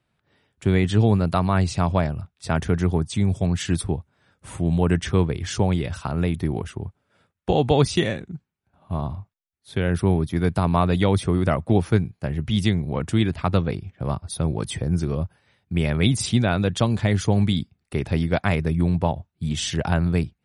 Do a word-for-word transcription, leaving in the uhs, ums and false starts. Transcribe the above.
追尾之后呢，大妈也吓坏了，下车之后惊慌失措，抚摸着车尾，双眼含泪对我说：“抱抱歉啊。”虽然说我觉得大妈的要求有点过分，但是毕竟我追着她的尾，是吧？算我全责，勉为其难的张开双臂，给她一个爱的拥抱，以示安慰。